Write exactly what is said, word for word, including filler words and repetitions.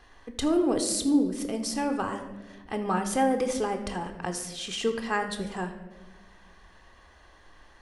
Her tone was smooth and servile, and Marcella disliked her as she shook hands with her.